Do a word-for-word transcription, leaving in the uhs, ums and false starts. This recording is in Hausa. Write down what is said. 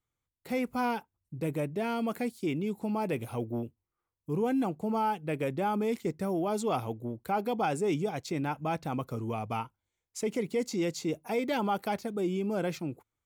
Kai fa daga dama kake ni kuma daga hagu, ruwan nan kuma daga dama yake tahowa zuwa hagu, ka ga ba zai yi a ce na ɓata maka ruwa ba. Sai kyarkeci ya ce, ai dama ka taɓa yi min rashin